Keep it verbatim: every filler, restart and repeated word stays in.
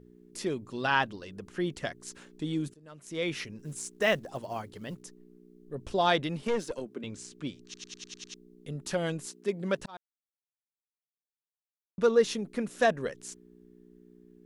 too gladly the pretext to use denunciation instead of argument, replied in his opening speech, in turn stigmatizing abolition Confederates